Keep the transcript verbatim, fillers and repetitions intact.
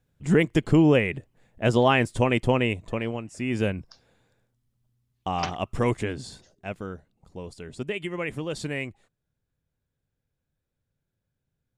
drink the Kool-Aid as the Lions' twenty twenty twenty-one season uh, approaches ever closer. So thank you, everybody, for listening.